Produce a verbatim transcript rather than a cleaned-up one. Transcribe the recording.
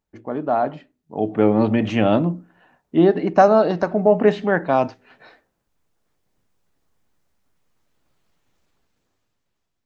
de qualidade, ou pelo menos mediano, e, e tá, na- e tá com bom preço de mercado.